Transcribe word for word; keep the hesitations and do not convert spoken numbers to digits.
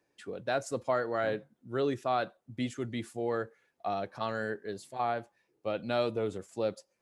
Beachwood. That's the part where I really thought Beach would be four, uh, Connor is five, but no, those are flipped.